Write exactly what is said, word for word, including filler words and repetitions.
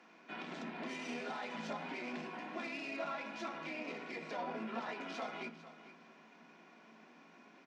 We like trucking, we like trucking, if you don't like trucking.